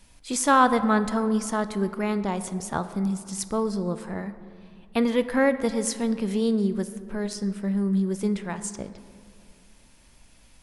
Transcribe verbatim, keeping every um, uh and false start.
She saw that Montoni sought to aggrandize himself in his disposal of her, and it occurred that his friend Cavigni was the person for whom he was interested.